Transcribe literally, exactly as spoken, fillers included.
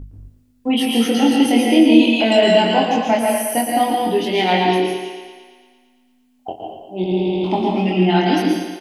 Oui, du coup, je change de spécialité, mais euh, d'abord, je passe sept ans de généraliste, et trente ans de généraliste.